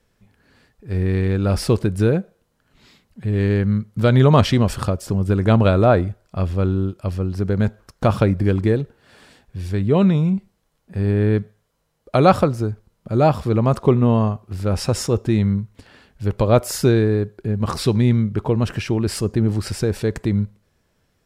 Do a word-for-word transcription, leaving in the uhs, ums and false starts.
לעשות את זה, ואני לא מאשים אף אחד, זאת אומרת, זה לגמרי עליי, אבל, אבל זה באמת ככה התגלגל, ויוני הלך על זה, הלך ולמד קולנוע, ועשה סרטים, ופרץ מחסומים בכל מה שקשור לסרטים מבוססי אפקטים,